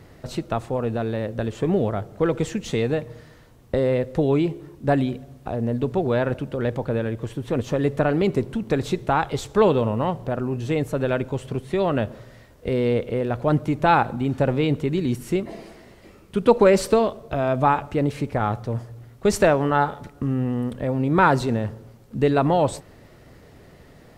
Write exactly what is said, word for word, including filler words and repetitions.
La città fuori dalle, dalle sue mura. Quello che succede eh, poi da lì eh, nel dopoguerra è tutta l'epoca della ricostruzione, cioè letteralmente tutte le città esplodono, no? Per l'urgenza della ricostruzione e, e la quantità di interventi edilizi. Tutto questo eh, va pianificato. Questa è una, mh, è un'immagine della mostra